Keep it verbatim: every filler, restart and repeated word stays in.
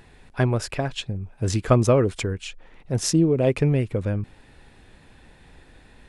I must catch him as he comes out of church, and see what I can make of him.